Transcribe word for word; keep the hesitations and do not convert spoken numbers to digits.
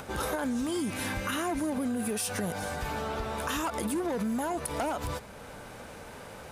Upon me, I will renew your strength. I, you will mount up